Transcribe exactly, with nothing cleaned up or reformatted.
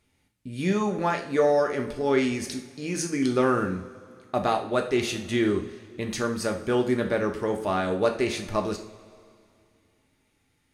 You want your employees to easily learn about what they should do in terms of building a better profile, what they should publish